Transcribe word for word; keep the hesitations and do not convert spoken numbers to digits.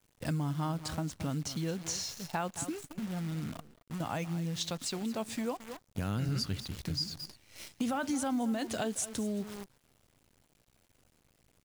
M R H transplantiert Herzen. Wir haben eine eigene Station dafür. Ja, das mhm. ist richtig. Das Wie war dieser Moment, als du